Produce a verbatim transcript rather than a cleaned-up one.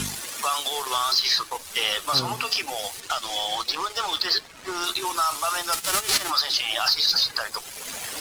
ワンゴールワンアシスト取って、まあ、その時も、うん、あの自分でも打てるような場面だったのに瀬沼選手にアシストしてたりとか